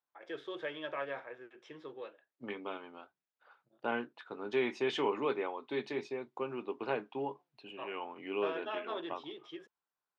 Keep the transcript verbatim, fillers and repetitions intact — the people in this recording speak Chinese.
啊，就说出来应该大家还是听说过的。明白明白。当然可能这些是我弱点，我对这些关注的不太多，就是这种娱乐的这种。那那我就提提